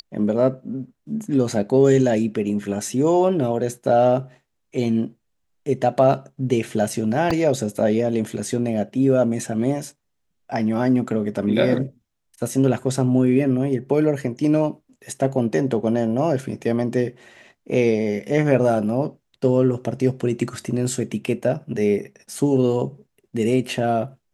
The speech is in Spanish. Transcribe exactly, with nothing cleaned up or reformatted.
En verdad, lo sacó de la hiperinflación, ahora está en etapa deflacionaria, o sea, está ya la inflación negativa mes a mes, año a año creo que Claro. también. Está haciendo las cosas muy bien, ¿no? Y el pueblo argentino está contento con él, ¿no? Definitivamente eh, es verdad, ¿no? Todos los partidos políticos tienen su etiqueta de zurdo, derecha.